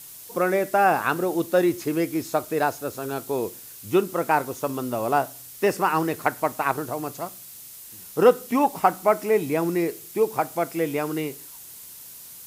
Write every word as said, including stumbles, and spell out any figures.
प्रणेता हाम्रो उत्तरी छिमेकी शक्ति राष्ट्रसँगको जुन प्रकारको सम्बन्ध होला त्यसमा आउने खटपट त आफ्नो ठाउँमा छ र त्यो खटपटले ल्याउने त्यो खटपटले ल्याउने